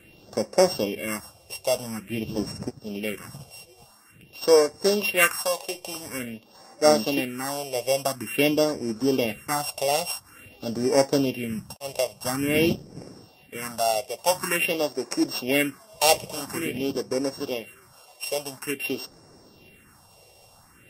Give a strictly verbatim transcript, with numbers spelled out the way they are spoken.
profession of studying a beautiful sleeping lady. So things like so quickly in two thousand nine, November, December, we built a first class and we opened it in tenth of January. And uh, the population of the kids went up into the need the benefit of sending kids to